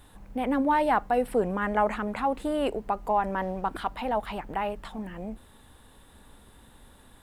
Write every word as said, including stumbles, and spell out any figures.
แนะนำว่าอย่าไปฝืนมันเราทำเท่าที่อุปกรณ์มันบังคับให้เราขยับได้เท่านั้น